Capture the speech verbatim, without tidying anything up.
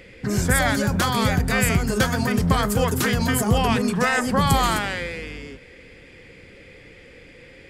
ten, nine, eight, seven, six, five, four, three, two, one, grand prize.